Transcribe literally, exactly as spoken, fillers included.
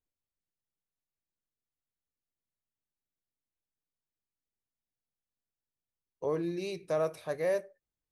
قول لي ثلاث حاجات